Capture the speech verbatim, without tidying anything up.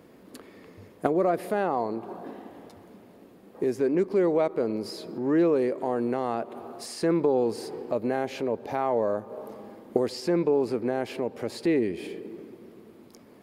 And what I found is that nuclear weapons really are not symbols of national power or symbols of national prestige.